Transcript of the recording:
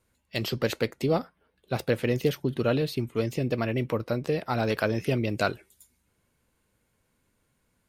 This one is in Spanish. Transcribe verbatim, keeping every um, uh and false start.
En su perspectiva, las preferencias culturales influencian de manera importante a la decadencia ambiental.